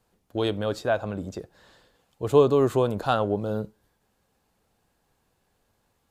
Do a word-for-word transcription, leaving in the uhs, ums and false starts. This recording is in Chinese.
我也没有期待他们理解。我说的都是说，你看我们